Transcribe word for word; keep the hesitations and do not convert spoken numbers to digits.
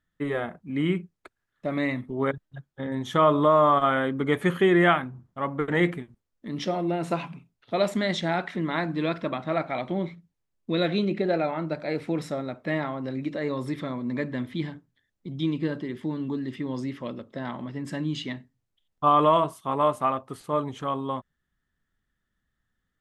هي ليك. تمام. وإن شاء الله يبقى في خير، يعني ربنا يكرم. ان شاء الله يا صاحبي، خلاص ماشي، هقفل معاك دلوقتي ابعتها لك على طول. ولغيني كده لو عندك اي فرصة ولا بتاع، ولا لقيت اي وظيفة نقدم فيها، اديني كده تليفون قول لي في وظيفة ولا بتاع، وما تنسانيش يعني. خلاص خلاص، على اتصال إن شاء الله.